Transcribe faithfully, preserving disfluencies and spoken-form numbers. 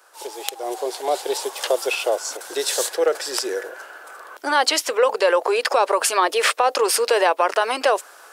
unsprezece, dar am consumat trei sute patruzeci și șase, deci factura pe zero. În acest bloc de locuit cu aproximativ patru sute de apartamente au